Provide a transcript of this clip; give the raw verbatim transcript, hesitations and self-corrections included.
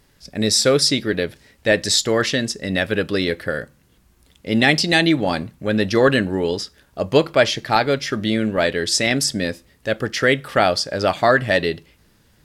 and is so secretive that distortions inevitably occur. In nineteen ninety-one, when the Jordan Rules, a book by Chicago Tribune writer Sam Smith that portrayed Krause as a hard-headed,